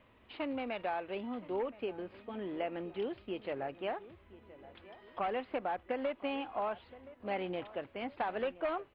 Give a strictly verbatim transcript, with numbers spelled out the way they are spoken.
में मैं डाल रही हूँ दो टेबलस्पून लेमन जूस। ये चला गया। कॉलर से बात कर लेते हैं और मैरिनेट करते हैं। अस्सलाम वालेकुम।